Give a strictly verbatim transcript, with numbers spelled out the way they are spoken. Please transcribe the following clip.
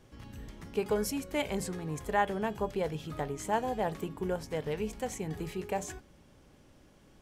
que consiste en suministrar una copia digitalizada de artículos de revistas científicas